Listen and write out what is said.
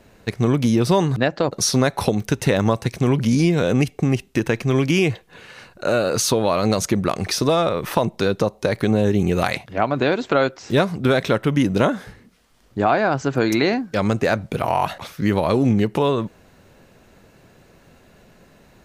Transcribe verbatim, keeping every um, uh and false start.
teknologi og sånn. Nettopp. Så når jeg kom til tema teknologi, nitten nitti-teknologi, så var han ganske blank. Så da fant jeg ut at jeg kunne ringe deg. Ja, men det høres bra ut. Ja, du er klar til å bidra? Ja, ja, selvfølgelig. Ja, men det er bra. Vi var jo unge på